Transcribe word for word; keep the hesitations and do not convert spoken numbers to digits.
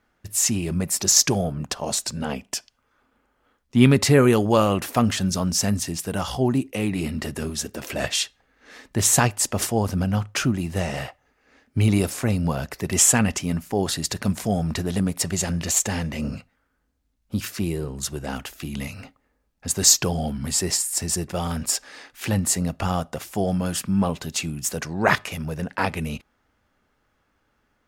at sea amidst a storm-tossed night. The immaterial world functions on senses that are wholly alien to those of the flesh. The sights before them are not truly there, merely a framework that his sanity enforces to conform to the limits of his understanding. He feels without feeling, as the storm resists his advance, flensing apart the foremost multitudes that rack him with an agony